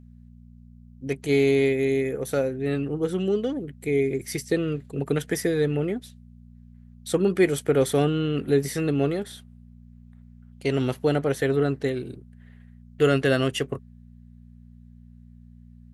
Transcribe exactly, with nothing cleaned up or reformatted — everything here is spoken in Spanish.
de que, o sea, en un- es un mundo en el que existen como que una especie de demonios. Son vampiros, pero son, les dicen demonios, que nomás pueden aparecer durante el, durante la noche.